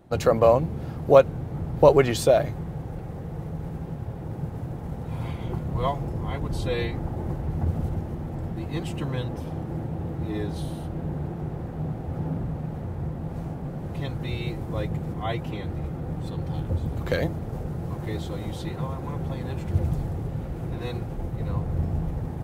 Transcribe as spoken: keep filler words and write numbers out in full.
the trombone, what what would you say? Well, I would say the instrument is can be like eye candy sometimes. Okay. Okay, so you see, oh, I want to play an instrument, and then you know,